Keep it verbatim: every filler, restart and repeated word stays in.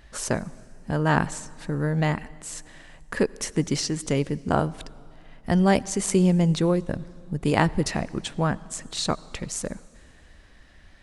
So, alas for Romance, cooked the dishes David loved, and liked to see him enjoy them with the appetite which once had shocked her so.